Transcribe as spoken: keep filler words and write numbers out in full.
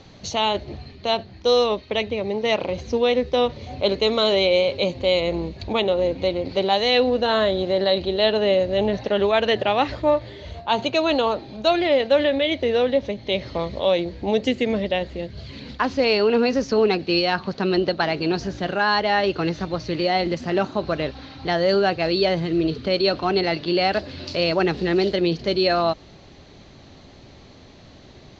ya está todo prácticamente resuelto, el tema de este bueno de, de, de la deuda y del alquiler de, de nuestro lugar de trabajo. Así que bueno, doble, doble mérito y doble festejo hoy. Muchísimas gracias. Hace unos meses hubo una actividad justamente para que no se cerrara y con esa posibilidad del desalojo por el, la deuda que había desde el Ministerio con el alquiler. Eh, bueno, finalmente el Ministerio